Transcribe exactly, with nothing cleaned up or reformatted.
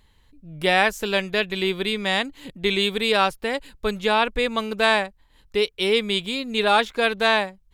Gas cylinder delivery man delivery आस्तै पंजाह् रपेऽ मंगदा ऐ ते एह् मिगी निराश करदा ऐ।